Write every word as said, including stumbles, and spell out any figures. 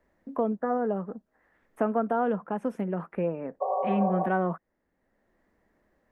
Contados los, son contados los casos en los que he encontrado